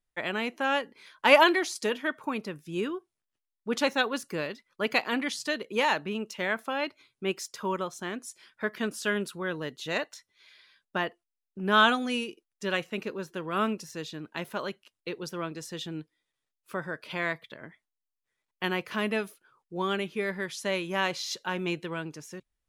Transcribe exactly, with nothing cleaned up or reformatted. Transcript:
And I thought I understood her point of view, which I thought was good. Like, I understood, yeah, being terrified makes total sense. Her concerns were legit. But not only did I think it was the wrong decision, I felt like it was the wrong decision for her character. And I kind of want to hear her say, yeah, I, sh- I made the wrong decision.